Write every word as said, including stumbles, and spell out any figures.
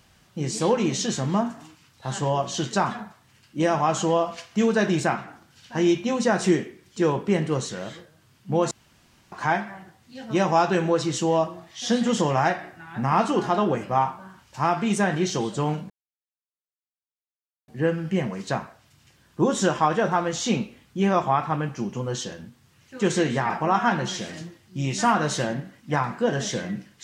你手里是什么？他说是杖。耶和华说丢在地上，他一丢下去就变作蛇。摩西打开，耶和华对摩西说，伸出手来拿住他的尾巴，他必在你手中仍变为杖，如此好叫他们信耶和华他们祖宗的神，就是亚伯拉罕的神、以撒的神、雅各的神，